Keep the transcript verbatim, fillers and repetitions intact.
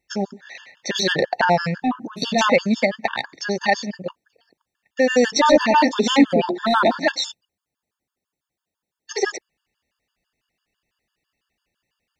出，就是呃，我知道很明显的打，就是他是那个，就是就是还是主线主嘛，然后他是。